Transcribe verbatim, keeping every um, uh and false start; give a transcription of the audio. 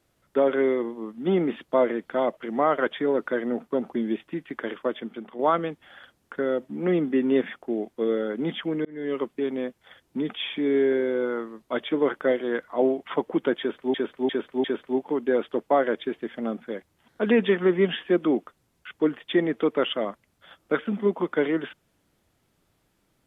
Dar mie mi se pare ca primar, acela care ne ocupăm cu investiții, care facem pentru oameni, că nu e în beneficul uh, nici Uniunii Europene, nici uh, acelor care au făcut acest lucru, acest, lucru, acest, lucru, acest lucru de a stoparea acestei finanțări. Alegerile vin și se duc și politicienii tot așa. Dar sunt lucruri care ele